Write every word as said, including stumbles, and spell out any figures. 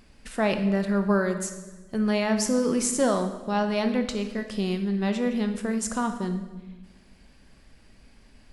frightened at her words, and lay absolutely still while the undertaker came and measured him for his coffin.